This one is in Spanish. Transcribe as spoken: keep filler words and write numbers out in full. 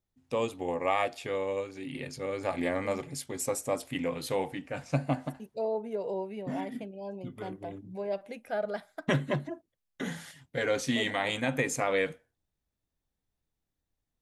todos borrachos y eso salían unas respuestas todas filosóficas. Sí, obvio, obvio. Ay, genial, me Súper encanta. bueno. Voy a aplicarla. Pero sí, Oye, imagínate saber